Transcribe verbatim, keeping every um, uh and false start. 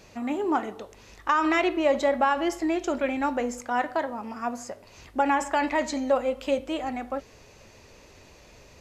નહીં મળે તો આવનારી બે હજાર બાવીસની ચૂંટણીનો બહિષ્કાર કરવામાં આવશે। બનાસકાંઠા જિલ્લો એ ખેતી અને